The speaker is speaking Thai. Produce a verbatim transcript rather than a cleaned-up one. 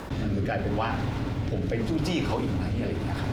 มันกลายเป็นว่าผมไปจู้จี้เขาอีกไหมอะไรอย่างเงี้ยครับ